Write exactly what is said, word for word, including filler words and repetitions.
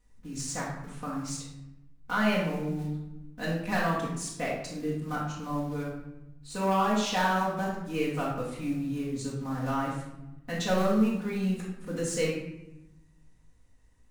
be sacrificed. I am old, and cannot expect to live much longer, so I shall but give up a few years of my life, and shall only grieve for the sake